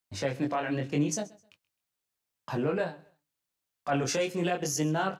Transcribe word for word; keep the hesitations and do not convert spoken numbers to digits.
شايفني طالع من الكنيسة؟ قال له لا. قال له شايفني لابس زنار؟